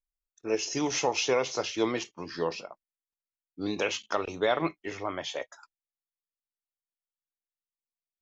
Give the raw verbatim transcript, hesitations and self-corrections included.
L'estiu sol ser l'estació més plujosa, mentre que l'hivern és la més seca.